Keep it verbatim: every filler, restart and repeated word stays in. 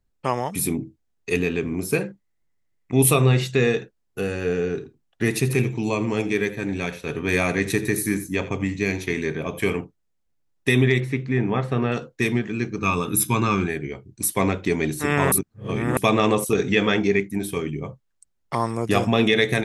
Tamam. bizim el elememize. Bu sana işte e, reçeteli kullanman gereken ilaçları veya reçetesiz yapabileceğin şeyleri atıyorum. Demir eksikliğin var, sana demirli gıdalar, ıspanağı öneriyor. Ispanak yemelisin falan Hmm, söylüyor. Ispanağın nasıl yemen gerektiğini söylüyor. anladım. Yapman gereken